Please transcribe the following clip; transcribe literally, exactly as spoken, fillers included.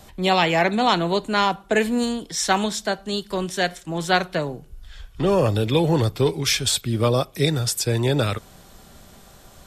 Měla Jarmila Novotná první samostatný koncert v Mozarteu. No a nedlouho na to už zpívala i na scéně Národního.